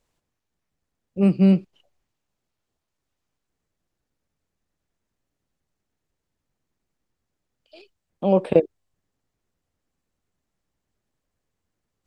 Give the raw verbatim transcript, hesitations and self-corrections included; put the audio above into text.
Ujú. Ok.